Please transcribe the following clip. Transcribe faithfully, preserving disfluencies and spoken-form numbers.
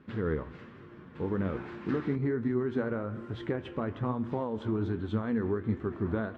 material. Over and out. We're looking here, viewers, at a, a sketch by Tom Falls, who is a designer working for Crevette.